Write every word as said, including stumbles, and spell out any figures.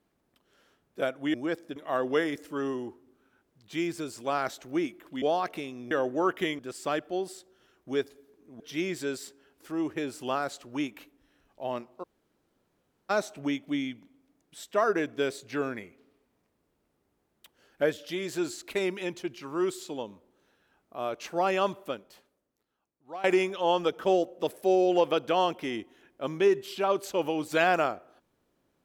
that we with our way through Jesus last week. We walking, we are working disciples with Jesus through his last week on earth. Last week we started this journey as Jesus came into Jerusalem, uh, triumphant, riding on the colt, the foal of a donkey, amid shouts of Hosanna.